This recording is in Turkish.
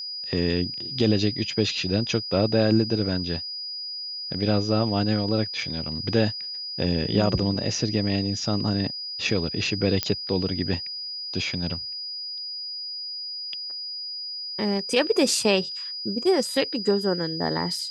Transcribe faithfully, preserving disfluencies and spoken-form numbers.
e, gelecek üç beş kişiden çok daha değerlidir bence. Biraz daha manevi olarak düşünüyorum. Bir de e, Hı hı. yardımını esirgemeyen insan hani şey olur, işi bereketli olur gibi düşünürüm. Evet ya bir de şey bir de sürekli göz önündeler.